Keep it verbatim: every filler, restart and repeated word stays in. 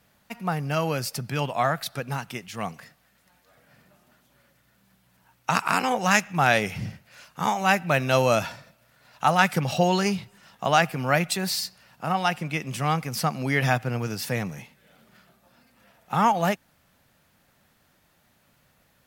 like my Noahs to build arks but not get drunk. I, I don't like my, I don't like my Noah. I like him holy. I like him righteous. I don't like him getting drunk and something weird happening with his family. I don't like